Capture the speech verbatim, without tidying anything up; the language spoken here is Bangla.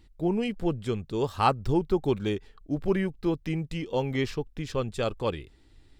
কনুই পর্যন্ত হাত ধৌত করলে উপরিউক্ত তিনটি অঙ্গে শক্তি সঞ্চার করে